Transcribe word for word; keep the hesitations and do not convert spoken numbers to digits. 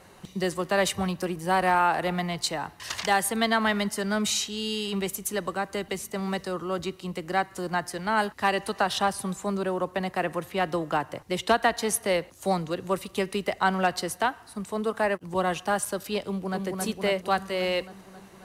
dezvoltarea și monitorizarea R M N C A. De asemenea, mai menționăm și investițiile băgate pe sistemul meteorologic integrat național, care tot așa sunt fonduri europene care vor fi adăugate. Deci toate aceste fonduri vor fi cheltuite anul acesta, sunt fonduri care vor ajuta să fie îmbunătățite toate